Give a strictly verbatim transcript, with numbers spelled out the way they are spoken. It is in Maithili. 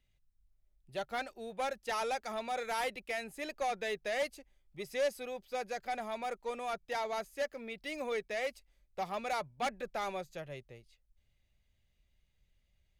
जखन उबर चालक हमर राइड कैंसिल कऽ दैत अछि, विशेष रूपसँ जखन हमर कोनो अत्यावश्यक मीटिंग होइत अछि तऽ हमरा बड्ड तामस चढ़ैत अछि।